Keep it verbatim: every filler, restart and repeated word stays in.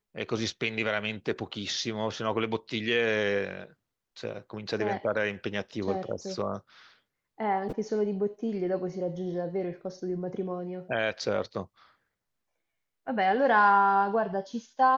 e così spendi veramente pochissimo, se no con le bottiglie cioè, comincia a Eh, diventare impegnativo il certo. prezzo. Eh, anche solo di bottiglie dopo si raggiunge davvero il costo di un matrimonio. Eh, Eh, certo. Vabbè, allora guarda, ci sta,